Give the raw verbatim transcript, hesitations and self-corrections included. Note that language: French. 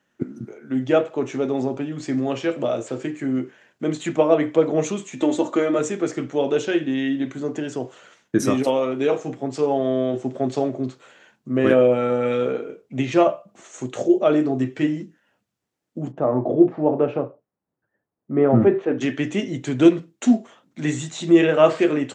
Le gap, quand tu vas dans un pays où c'est moins cher, bah, ça fait que même si tu pars avec pas grand-chose, tu t'en sors quand même assez parce que le pouvoir d'achat, il est il est plus intéressant. C'est ça. Mais genre, heu, d'ailleurs, faut prendre ça en faut prendre ça en compte. Mais Ouais. heu, déjà, faut trop aller dans des pays où tu as un gros pouvoir d'achat. Mais en Mmh. fait, ChatGPT, il te donne tous les itinéraires à faire, les